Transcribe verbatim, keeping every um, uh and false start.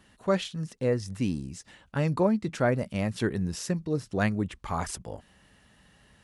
Questions as these, I am going to try to answer in the simplest language possible.